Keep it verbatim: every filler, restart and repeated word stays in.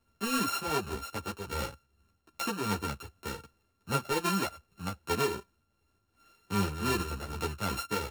いい勝負をしたことですぐ上手くなっちゃって、もうこれでいいやってなってる、うん、ミュールとかの子に対して、